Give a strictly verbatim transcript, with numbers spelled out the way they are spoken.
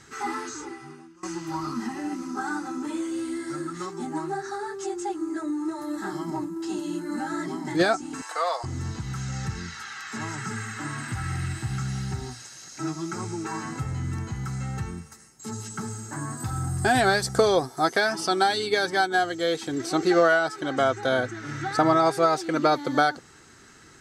Yeah. Cool. Anyways, cool. Okay, so now you guys got navigation. Some people are asking about that. Someone also asking about the back